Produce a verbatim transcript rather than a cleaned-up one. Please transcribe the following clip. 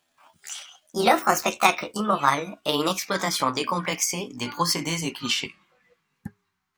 Il offre un spectacle immoral et une exploitation décomplexée des procédés et clichés.